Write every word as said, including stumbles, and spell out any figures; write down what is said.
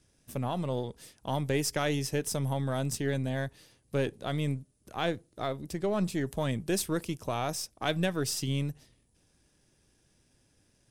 phenomenal on-base guy. He's hit some home runs here and there. But, I mean, I, I to go on to your point, this rookie class, I've never seen